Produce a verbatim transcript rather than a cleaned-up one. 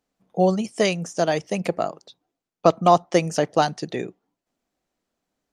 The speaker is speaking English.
Only things that I think about, but not things I plan to do.